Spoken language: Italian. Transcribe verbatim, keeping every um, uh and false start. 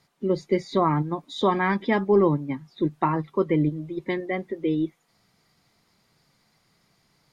Lo stesso anno suona anche a Bologna sul palco dell'Independent Days.